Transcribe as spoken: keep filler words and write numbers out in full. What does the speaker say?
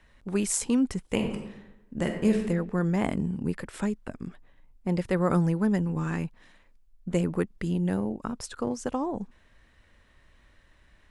We seem to think that if there were men, we could fight them, and if there were only women, why, they would be no obstacles at all.